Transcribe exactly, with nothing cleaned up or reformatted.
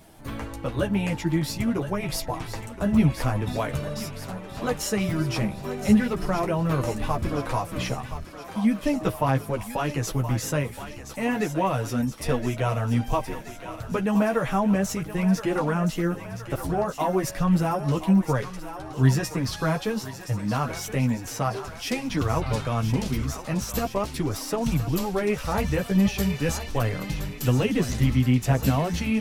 But let me introduce you to WaveSwap, a new kind of wireless. Let's say you're Jane, and you're the proud owner of a popular coffee shop. You'd think the five-foot ficus would be safe, and it was until we got our new puppy. But no matter how messy things get around here, the floor always comes out looking great, resisting scratches and not a stain in sight. Change your outlook on movies and step up to a Sony Blu-ray high-definition disc player. The latest D V D technology